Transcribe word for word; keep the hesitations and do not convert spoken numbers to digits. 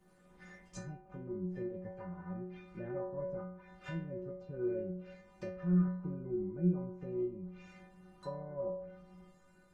ถ้าคุณลุงเซ็นเอกสารแล้วเราก็จะให้เงินชดเชยแต่ถ้าคุณลุงไม่ยอมเซ็นก็